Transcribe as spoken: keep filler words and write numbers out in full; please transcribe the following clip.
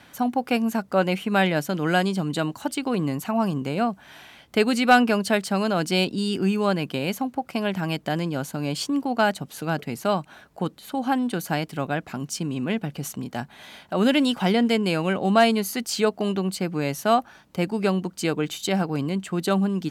성폭행 사건에 휘말려서 논란이 점점 커지고 있는 상황인데요. 대구지방경찰청은 어제 이 의원에게 성폭행을 당했다는 여성의 신고가 접수가 돼서 곧 소환 조사에 들어갈 방침임을 밝혔습니다. 오늘은 이 관련된 내용을 오마이뉴스 지역공동체부에서 대구 경북 지역을 취재하고 있는 조정훈 기자